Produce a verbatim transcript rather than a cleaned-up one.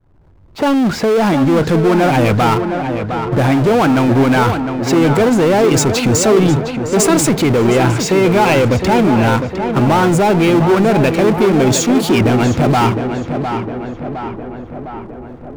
can sai ya hangi wata gonar ayaba da hangen wannan gona sai ya garza ya isa cikin sauri isarsa ke da wuya sai ya ga ayaba ta nuna amma an zagaye gonar da karfe mai suke idan an taba